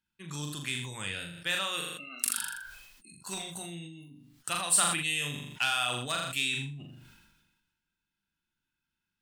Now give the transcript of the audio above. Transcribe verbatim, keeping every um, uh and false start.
yung go-to game ko ngayon. Pero, kung kung kakausapin niyo yung uh, what game